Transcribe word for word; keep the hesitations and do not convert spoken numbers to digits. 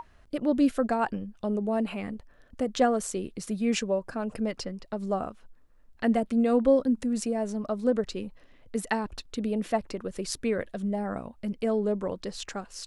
It will be forgotten, on the one hand, that jealousy is the usual concomitant of love, and that the noble enthusiasm of liberty is apt to be infected with a spirit of narrow and illiberal distrust.